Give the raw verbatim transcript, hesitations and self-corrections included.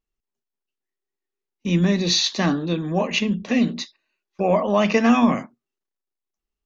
He made us stand and watch him paint for like an hour.